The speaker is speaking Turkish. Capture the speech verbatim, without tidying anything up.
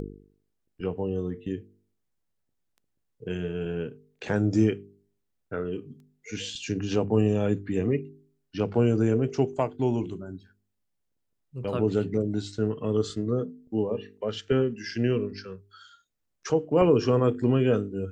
Japonya'daki e, kendi yani çünkü Japonya'ya ait bir yemek. Japonya'da yemek çok farklı olurdu bence. Tabii ki. Yapılacakların listem arasında bu var. Başka düşünüyorum şu an. Çok var da şu an aklıma gelmiyor.